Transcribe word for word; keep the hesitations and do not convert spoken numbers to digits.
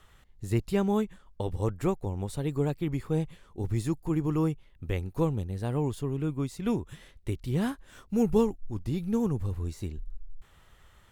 যেতিয়া মই অভদ্ৰ কৰ্মচাৰীগৰাকীৰ বিষয়ে অভিযোগ কৰিবলৈ বেংকৰ মেনেজাৰৰ ওচৰলৈ গৈছিলো তেতিয়া মোৰ বৰ উদ্বিগ্ন অনুভৱ হৈছিল।